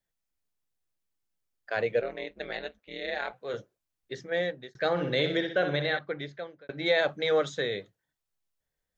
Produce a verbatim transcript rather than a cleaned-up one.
कारीगरों ने इतने मेहनत की है, आप इसमें डिस्काउंट नहीं मिलता, मैंने आपको डिस्काउंट कर दिया है अपनी ओर से।